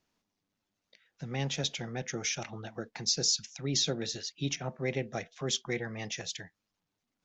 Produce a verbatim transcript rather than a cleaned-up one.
The Manchester Metro shuttle network consists of three services, each operated by First Greater Manchester.